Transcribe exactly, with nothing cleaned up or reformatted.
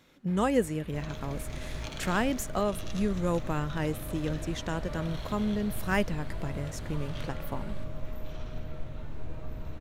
neue Serie heraus. Tribes of Europa heißt sie und sie startet am kommenden Freitag bei der Streaming-Plattform.